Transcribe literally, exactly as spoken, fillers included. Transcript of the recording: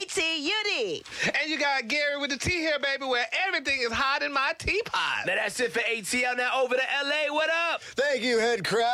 T U D. And you got Gary with the T here, baby, where everything is hot in my teapot. Now that's it for A T L. Now over to L A. What up? Thank you, Head Crab.